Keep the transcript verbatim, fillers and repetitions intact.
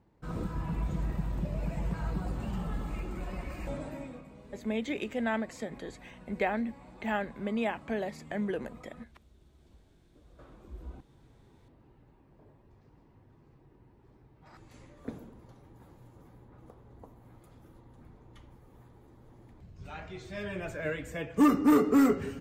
As major economic centers in downtown Minneapolis and Bloomington. Lucky seven, as Eric said.